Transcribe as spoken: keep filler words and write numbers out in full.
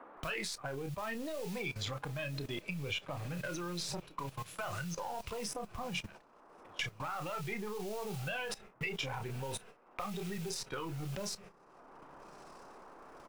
place, I would by no means recommend to the English government as a receptacle for felons or place of punishment. It should rather be the reward of merit, nature having most bountifully bestowed her blessing.